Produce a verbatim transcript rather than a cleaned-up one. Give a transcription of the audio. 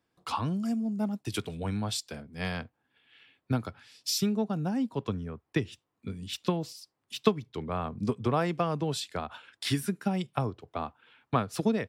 考えもんだなってちょっと思いましたよね。なんか信号がないことによって人人々が ド, ドライバー同士が気遣い合うとか、まあ、そこで